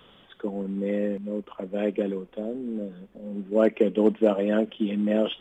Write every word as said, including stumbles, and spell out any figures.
ce qu'on met notre vague à l'automne. On voit qu'il y a d'autres variants qui émergent